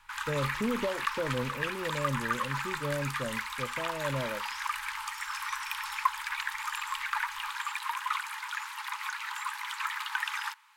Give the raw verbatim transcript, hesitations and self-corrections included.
They had two adult children, Amy and Andrew, and two grandsons, Josiah and Ellis.